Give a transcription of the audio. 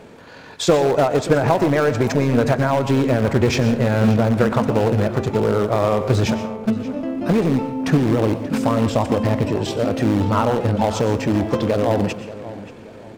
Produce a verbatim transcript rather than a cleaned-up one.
So uh, it's been a healthy marriage between the technology and the tradition, and I'm very comfortable in that particular uh, position. I'm using two really fine software packages uh, to model and also to put together all the machines.